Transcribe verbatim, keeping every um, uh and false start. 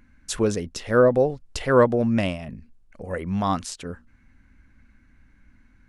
'Twas a terrible, terrible man, or a monster.